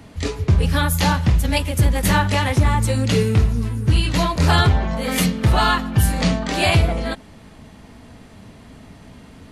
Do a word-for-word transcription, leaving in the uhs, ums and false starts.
We can't stop to make it to the top, got a job to do. We won't come this far to get